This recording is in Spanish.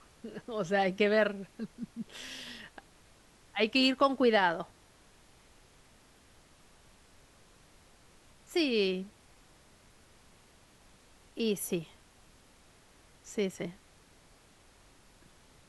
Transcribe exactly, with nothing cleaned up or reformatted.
O sea, hay que ver, hay que ir con cuidado. Sí, y sí, sí, sí.